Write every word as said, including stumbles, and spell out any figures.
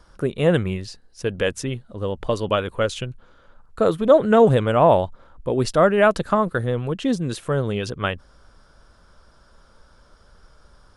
enemies, said Betsy, a little puzzled by the question. Because we don't know him at all, but we started out to conquer him, which isn't as friendly as it might.